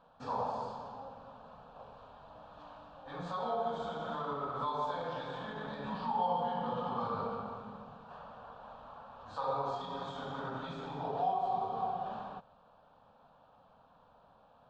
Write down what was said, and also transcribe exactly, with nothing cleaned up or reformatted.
Et nous savons que ce que enseigne Jésus est toujours en vue de notre bonheur. Nous savons aussi que ce que le Christ nous propose